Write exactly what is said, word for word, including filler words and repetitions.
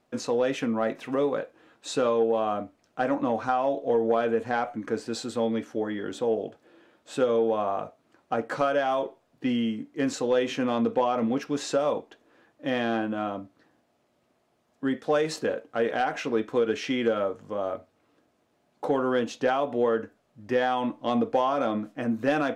insulation right through it. So uh, I don't know how or why that happened, because this is only four years old. So uh, I cut out the insulation on the bottom, which was soaked, and um, replaced it. I actually put a sheet of uh, quarter inch dowel board down on the bottom, and then I